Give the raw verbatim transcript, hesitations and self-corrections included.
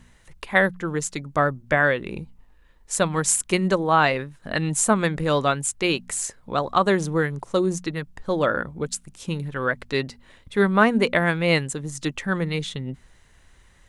with characteristic barbarity. Some were skinned alive, and some impaled on stakes, while others were enclosed in a pillar which the king had erected to remind the Arameans of his determination.